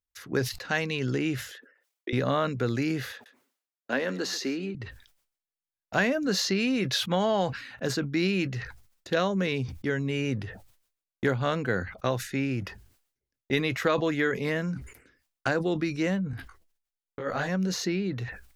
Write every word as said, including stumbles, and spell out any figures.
with tiny leaf beyond belief. I am the seed. I am the seed, small as a bead. Tell me your need, your hunger I'll feed. Any trouble you're in, I will begin, for I am the seed.